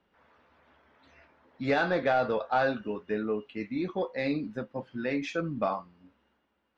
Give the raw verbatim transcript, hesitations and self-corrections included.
Y ha negado algo de lo que dijo en The Population Bomb.